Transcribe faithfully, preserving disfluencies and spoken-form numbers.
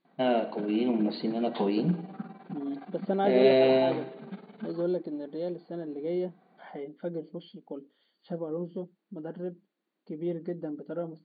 اه قويين ومنافسين هنا قويين. مم. بس انا عايز اقول لك على آه حاجه، عايز اقول لك ان الريال السنه اللي جايه هينفجر في وسط الكل. شابي الونسو مدرب كبير جدا بطريقه